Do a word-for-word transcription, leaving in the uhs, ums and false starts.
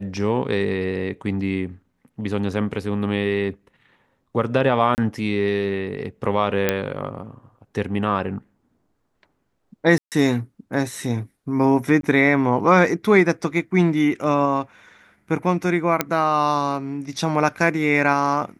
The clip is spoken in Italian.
peggio e quindi bisogna sempre, secondo me, guardare avanti e, e provare a, a terminare. Eh sì, eh sì, boh, vedremo. Vabbè, tu hai detto che quindi eh, per quanto riguarda, mh, diciamo, la carriera,